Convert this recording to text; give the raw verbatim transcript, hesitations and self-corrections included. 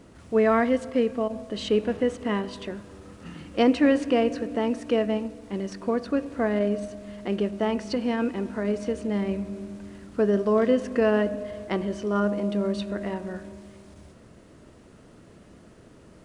We are his people, the sheep of his pasture. Enter his gates with thanksgiving and his courts with praise, and give thanks to him and praise his name. For the Lord is good, and his love endures forever.